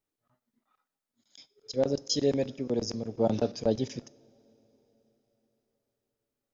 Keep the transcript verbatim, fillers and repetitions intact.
Ikibazo cy'ireme ry'uburezi mu Rwanda turagifite.